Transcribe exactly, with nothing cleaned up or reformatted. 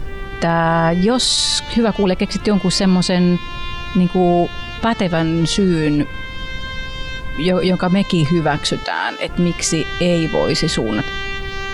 Jos hyvä kuulija keksit jonkun semmoisen niin kuin pätevän syyn, jonka mekin hyväksytään, että miksi ei voisi suunnata